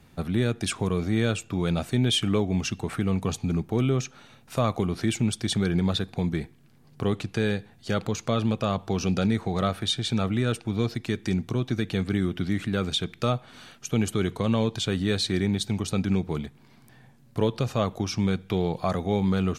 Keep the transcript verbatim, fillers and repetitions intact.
συναυλία της χοροδίας του Εναθήνες Συλλόγου Μουσικοφίλων Κωνσταντινουπόλεως θα ακολουθήσουν στη σημερινή μας εκπομπή. Πρόκειται για αποσπάσματα από ζωντανή ηχογράφηση συναυλίας που δόθηκε την πρώτη Δεκεμβρίου του δύο χιλιάδες επτά στον ιστορικό ναό της Αγίας Ειρήνης στην Κωνσταντινούπολη. Πρώτα θα ακούσουμε το αργό μέλος